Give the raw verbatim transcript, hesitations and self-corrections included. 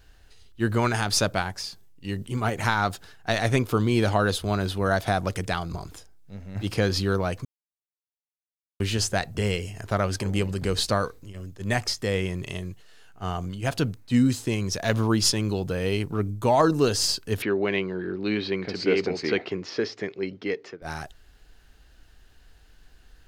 you're going to have setbacks. You you might have, I, I think for me, the hardest one is where I've had like a down month mm-hmm. because you're like, it was just that day. I thought I was going to be able to go start, you know, the next day. And, and um, you have to do things every single day, regardless if you're winning or you're losing, to be able to consistently get to that.